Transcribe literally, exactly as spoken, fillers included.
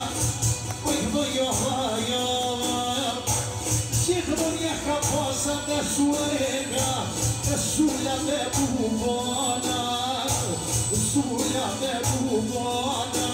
de suegra, suya de bubona, suya de bubona.